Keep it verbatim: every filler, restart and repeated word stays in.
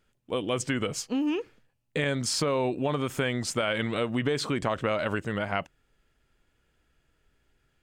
let's do this. Mm-hmm. And so one of the things that, and we basically talked about everything that happened